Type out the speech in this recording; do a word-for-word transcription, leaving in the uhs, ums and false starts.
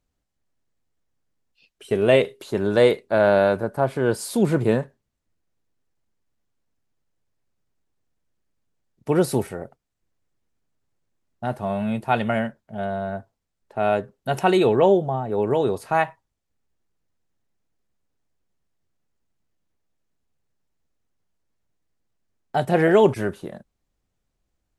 品类品类，呃，它它是速食品，不是速食，那等于它里面儿呃，它那它里有肉吗？有肉有菜，啊，它是肉制品，